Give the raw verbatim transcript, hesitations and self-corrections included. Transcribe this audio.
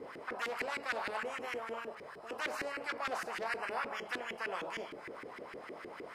देखने को खाली नहीं होना उधर से के पास तो शायद ना बीतन बीतन होगी